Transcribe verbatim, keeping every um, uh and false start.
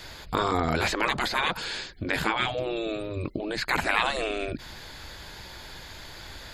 uh, la semana pasada dejaba un, un escarcelado en